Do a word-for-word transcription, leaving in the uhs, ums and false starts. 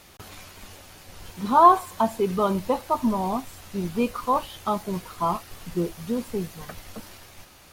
Grâce à ses bonnes performances, il décroche un contrat de deux saisons.